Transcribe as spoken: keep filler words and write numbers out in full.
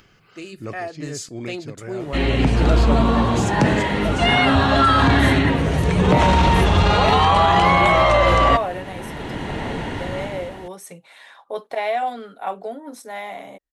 They've Lo had sí this thing between one Agora, né, isso que eu assim, hotel, alguns, né,